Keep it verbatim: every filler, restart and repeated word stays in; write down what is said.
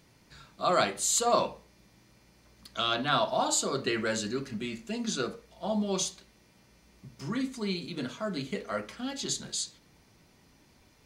All right, so uh, now also a day residue can be things of almost briefly, even hardly hit our consciousness.